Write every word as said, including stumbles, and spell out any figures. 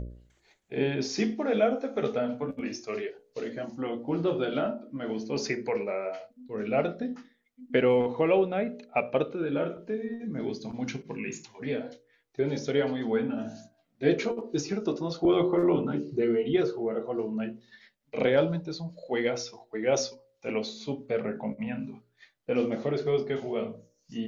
Eh, sí por el arte, pero también por la historia. Por ejemplo, Cult of the Land me gustó, sí, por la, por el arte, pero Hollow Knight, aparte del arte, me gustó mucho por la historia. Tiene una historia muy buena. De hecho, es cierto, tú no has jugado Hollow Knight, deberías jugar a Hollow Knight. Realmente es un juegazo, juegazo. Te lo súper recomiendo. De los mejores juegos que he jugado.